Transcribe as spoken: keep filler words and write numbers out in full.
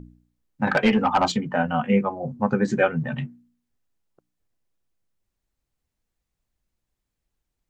なんか L の話みたいな映画もまた別であるんだよね。